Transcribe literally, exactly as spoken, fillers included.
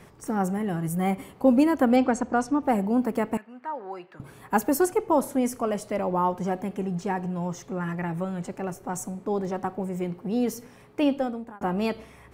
São as melhores, né? Combina também com essa próxima pergunta, que é a pergunta oito. As pessoas que possuem esse colesterol alto, já tem aquele diagnóstico lá agravante, aquela situação toda, já está convivendo com isso, tentando um tratamento.